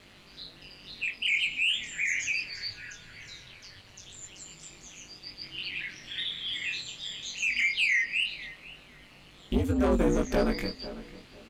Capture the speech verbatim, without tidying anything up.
Even though they look delicate,